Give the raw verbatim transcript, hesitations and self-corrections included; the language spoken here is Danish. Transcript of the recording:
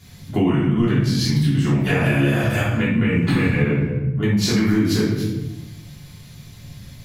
god uddannelsesinstitution. Ja, ja, ja. ja. Men, men, men, øh, men så det så